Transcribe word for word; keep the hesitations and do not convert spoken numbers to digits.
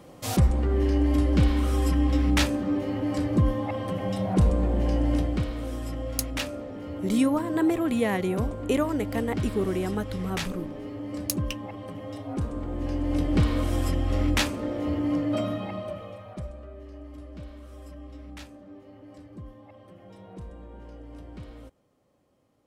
Riũa na mĩrũri yarĩo ĩronekana igũrũ rĩa matu ma mburu.